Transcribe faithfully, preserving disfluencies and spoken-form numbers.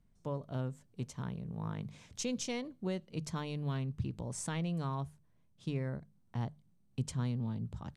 of Italian wine. Chin chin with Italian Wine people. Signing off here at Italian Wine Podcast.